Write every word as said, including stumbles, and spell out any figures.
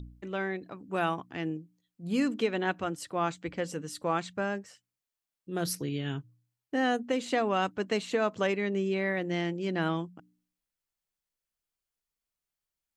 Learn well, and you've given up on squash because of the squash bugs? Mostly, yeah. Uh, they show up, but they show up later in the year, and then, you know,